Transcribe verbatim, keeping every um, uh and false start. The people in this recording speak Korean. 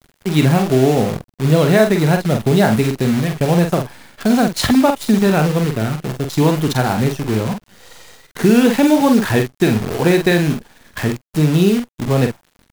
일을 하고 운영을 해야 되긴 하지만 돈이 안 되기 때문에 병원에서 항상 찬밥 신세를 하는 겁니다. 그래서 지원도 잘 안 해주고요. 그 해묵은 갈등, 오래된 갈등이 이번에